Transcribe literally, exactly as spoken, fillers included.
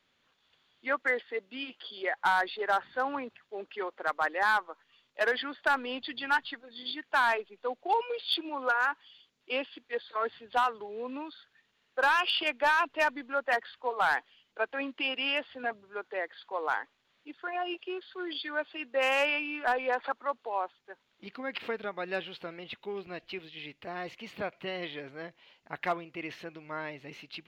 E eu percebi que a geração em, com que eu trabalhava era justamente de nativos digitais. Então, como estimular esse pessoal, esses alunos, para chegar até a biblioteca escolar, para ter um interesse na biblioteca escolar? E foi aí que surgiu essa ideia e aí essa proposta. E como é que foi trabalhar justamente com os nativos digitais? Que estratégias, né, acabam interessando mais a esse tipo